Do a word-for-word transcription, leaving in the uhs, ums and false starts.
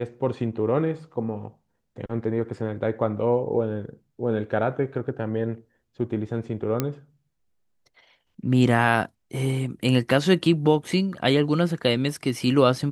es por cinturones, como tengo entendido que es en el taekwondo o en el, o en el karate, creo que también se utilizan cinturones. Mira, eh, en el caso de kickboxing, hay algunas academias que sí lo hacen